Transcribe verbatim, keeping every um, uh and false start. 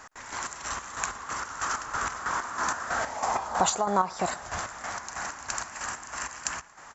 Пошла нахер.